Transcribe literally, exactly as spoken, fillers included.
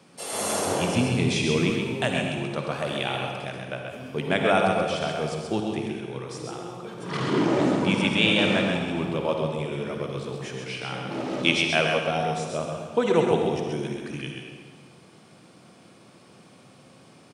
Fifi és Joli elindultak a helyi állatkertbe, hogy megláthassák az ott élő oroszlánokat. Fifi mélyen megindult a vadon élő ragadozók sorsán, és elhatározta, hogy ropogós bőrű